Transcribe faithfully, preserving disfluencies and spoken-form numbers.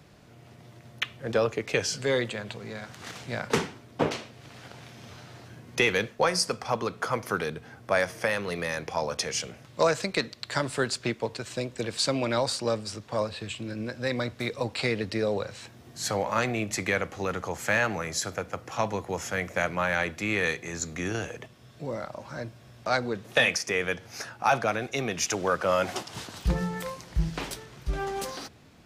A delicate kiss. Very gentle, yeah, yeah. David, why is the public comforted by a family man politician? Well, I think it comforts people to think that if someone else loves the politician, then they might be okay to deal with. So I need to get a political family so that the public will think that my idea is good. Well, I, I would... Thanks, David. I've got an image to work on.